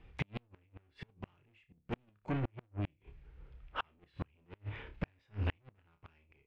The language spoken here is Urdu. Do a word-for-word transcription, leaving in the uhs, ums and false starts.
تین مہینوں سے بارش بالکل نہیں ہوئی. ہم اس مہینے پیسہ نہیں بنا پائیں گے.